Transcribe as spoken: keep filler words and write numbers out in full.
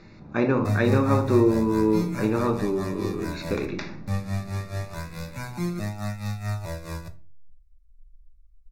I know, I know how to, I know how to describe it.